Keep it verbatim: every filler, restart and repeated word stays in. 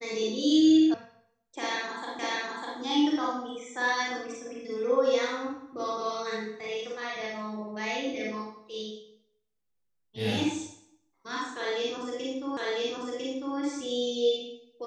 Nah, jadi cara masak cara masaknya itu kamu bisa tumis-tumis dulu yang bawang-bawangan. Tadi itu kan ada bawang bombay dan bawang putih. Iya. Tumis, sama sekalian masukin tuh sekalian masukin tuh si